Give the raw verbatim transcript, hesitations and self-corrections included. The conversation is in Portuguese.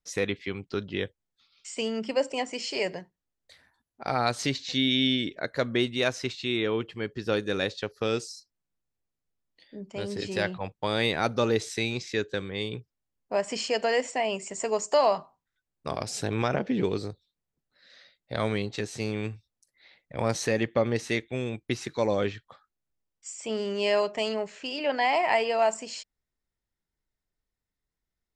série e filme todo dia. Sim, o que você tem assistido? Ah, assisti. Acabei de assistir o último episódio de The Last of Us. Não sei se você Entendi. acompanha. Adolescência também. Eu assisti Adolescência. Você gostou? Nossa, é maravilhoso. Realmente, assim, é uma série para mexer com o psicológico. Sim, eu tenho um filho, né? Aí eu assisti